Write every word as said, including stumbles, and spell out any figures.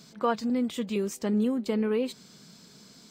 gotten introduced a new generation